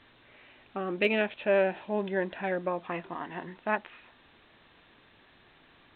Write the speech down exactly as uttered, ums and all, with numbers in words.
um, big enough to hold your entire ball python, and that's